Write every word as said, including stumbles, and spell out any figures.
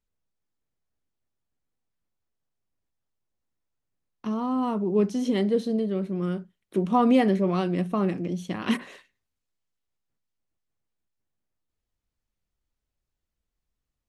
啊，我我之前就是那种什么煮泡面的时候往里面放两根虾。